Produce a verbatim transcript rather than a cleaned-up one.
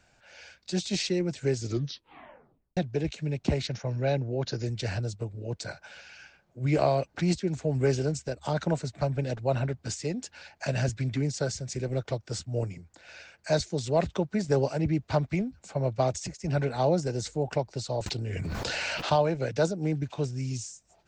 Just to share with residents, we had better communication from Rand Water than Johannesburg Water. We are pleased to inform residents that Iconov is pumping at one hundred percent and has been doing so since eleven o'clock this morning. As for Zwartkoppies, they will only be pumping from about sixteen hundred hours, that is four o'clock this afternoon. However, it doesn't mean because these